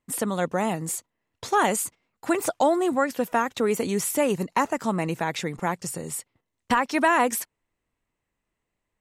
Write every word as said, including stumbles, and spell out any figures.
similar brands. Plus, Quince only works with factories that use safe and ethical manufacturing practices. Pack your bags